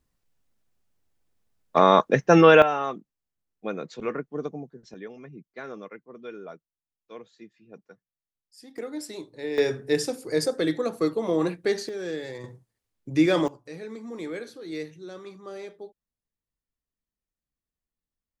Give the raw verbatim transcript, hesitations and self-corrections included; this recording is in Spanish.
Ah, esta no era, bueno, solo recuerdo como que salió un mexicano, no recuerdo el actor, sí, fíjate. Sí, creo que sí. Eh, esa, fu- esa película fue como una especie de, digamos, es el mismo universo y es la misma época.